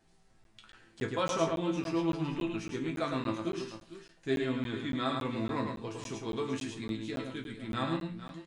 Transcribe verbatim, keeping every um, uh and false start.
Και πάσω από όσους όμως μου τούτους και μη κάνουν αυτούς, θέλει να ομοιωθεί με άνδρα μουρών, ώστε η ισοποδόμηση στην ηλικία αυτού επικοινάμουν